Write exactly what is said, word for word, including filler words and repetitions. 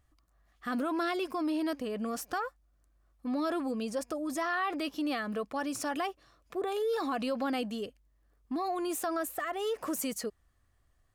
हाम्रो मालीको मेहनत हेर्नुहोस् त! मरुभूमि जस्तो उजाड देखिने हाम्रो परिसरलाई पुरै हरियो बनाइदिए। म उनीसँग साह्रै खुसी छु।